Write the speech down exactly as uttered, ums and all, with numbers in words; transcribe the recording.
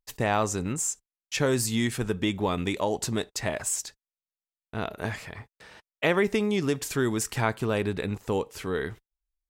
thousands chose you for the big one, the ultimate test. Uh, okay. Everything you lived through was calculated and thought through.